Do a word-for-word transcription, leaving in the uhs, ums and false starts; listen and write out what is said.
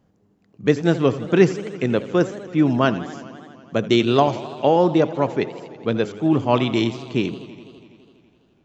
Business was brisk in the first few months, but they lost all their profits when the school holidays came.